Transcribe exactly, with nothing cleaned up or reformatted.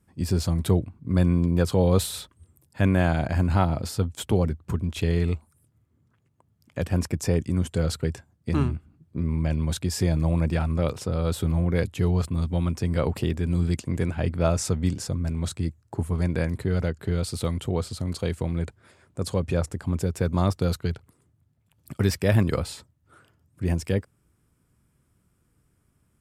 i sæson to. Men jeg tror også, han, er, han har så stort et potentiale, at han skal tage et endnu større skridt, end mm. man måske ser nogle af de andre, altså Tsunoda og Joe og sådan noget, hvor man tænker, okay, den udvikling, den har ikke været så vild, som man måske kunne forvente af en kører, der kører sæson to og sæson tre i Formel et. Der tror jeg, Piastri kommer til at tage et meget større skridt. Og det skal han jo også. Fordi han skal